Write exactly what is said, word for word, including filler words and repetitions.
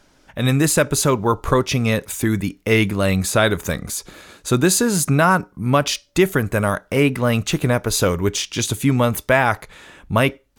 And in this episode, we're approaching it through the egg-laying side of things. So this is not much different than our egg-laying chicken episode, which just a few months back, Mike